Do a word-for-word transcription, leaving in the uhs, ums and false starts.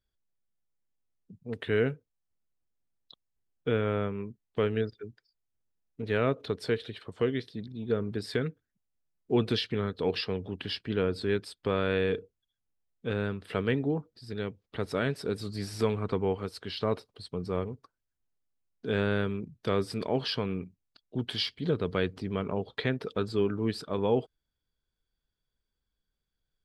Okay. Ähm, bei mir sind, ja, tatsächlich verfolge ich die Liga ein bisschen. Und es spielen halt auch schon gute Spieler. Also jetzt bei ähm, Flamengo, die sind ja Platz eins. Also die Saison hat aber auch erst gestartet, muss man sagen. Ähm, da sind auch schon gute Spieler dabei, die man auch kennt. Also Luis Araujo